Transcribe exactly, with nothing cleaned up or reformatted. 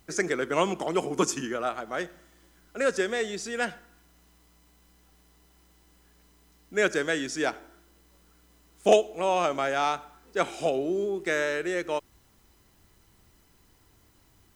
星期裏邊我諗講咗好多次㗎啦，係咪？呢個字係咩意思咧？呢個字係咩意思啊？福咯，係咪啊？即係好嘅呢一個。